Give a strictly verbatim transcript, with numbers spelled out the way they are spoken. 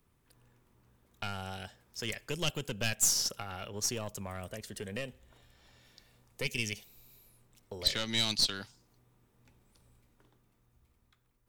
Uh, so yeah, good luck with the bets. Uh, we'll see you all tomorrow. Thanks for tuning in. Take it easy. Later. Shove me on, sir.